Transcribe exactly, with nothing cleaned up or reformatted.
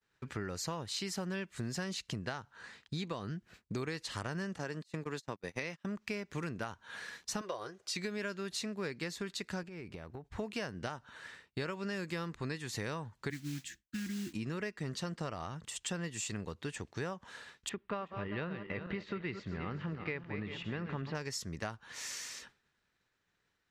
불러서 시선을 분산시킨다. 이 번 노래 잘하는 다른 친구를 섭외해 함께 부른다. 삼 번 지금이라도 친구에게 솔직하게 얘기하고 포기한다. 여러분의 의견 보내주세요. 그리고 축가로 이 노래 괜찮더라 추천해 주시는 것도 좋고요. 축가 관련 에피소드 있으면 함께 보내주시면 감사하겠습니다.